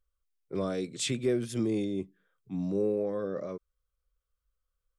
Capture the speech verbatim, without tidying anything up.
Like, she gives me more of